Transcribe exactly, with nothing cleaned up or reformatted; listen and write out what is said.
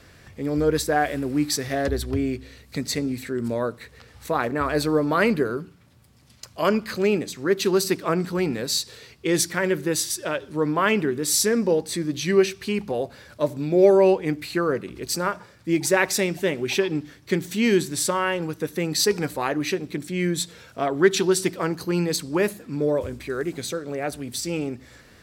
And you'll notice that in the weeks ahead as we continue through Mark five. Now, as a reminder, uncleanness, ritualistic uncleanness, is kind of this uh, reminder, this symbol to the Jewish people of moral impurity. It's not the exact same thing. We shouldn't confuse the sign with the thing signified. We shouldn't confuse uh, ritualistic uncleanness with moral impurity, because certainly, as we've seen,